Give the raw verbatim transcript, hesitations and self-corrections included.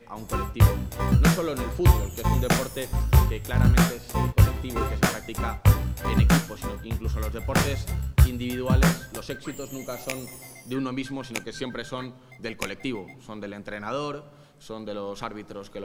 a un colectivo, no solo en el fútbol, que es un deporte que claramente es colectivo y que se practica en equipo, sino que incluso en los deportes individuales los éxitos nunca son de uno mismo, sino que siempre son del colectivo, son del entrenador, son de los árbitros que lo